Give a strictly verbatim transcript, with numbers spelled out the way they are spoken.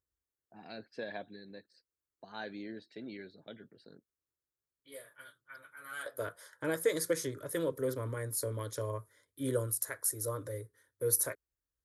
I I'd say happening in the next five years, ten years, a hundred percent. Yeah, and, and, and I like that. And I think especially, I think what blows my mind so much are Elon's taxis, aren't they? Those tax